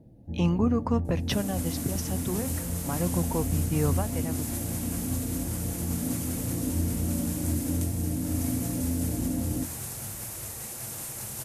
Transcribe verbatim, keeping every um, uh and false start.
Inguruko pertsona desplazatuek Marokoko bideo bat erabiltzen dute.